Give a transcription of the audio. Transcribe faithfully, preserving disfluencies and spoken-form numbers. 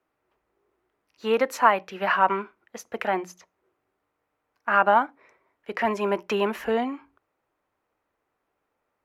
Jede Zeit, die wir haben, ist begrenzt. Aber wir können sie mit dem füllen,